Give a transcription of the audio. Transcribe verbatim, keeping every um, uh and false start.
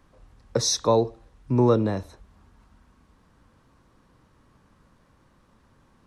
Ysgol Mlynedd.